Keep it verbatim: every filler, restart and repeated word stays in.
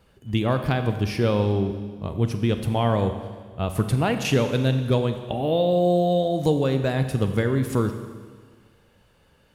the archive of the show, uh, which will be up tomorrow uh, for tonight's show, and then going all the way back to the very first